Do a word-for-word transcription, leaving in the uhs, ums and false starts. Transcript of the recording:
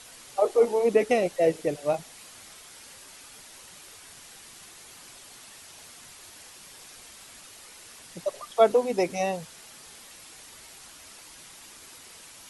और कोई मूवी देखे हैं क्या इसके अलावा? मतलब पुष्पा टू भी देखे हैं?